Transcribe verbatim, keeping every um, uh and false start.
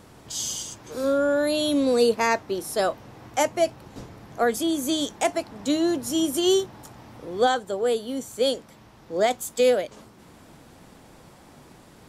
extremely happy. So Epic or Z Z, Epic Dude Z Z, love the way you think. Let's do it.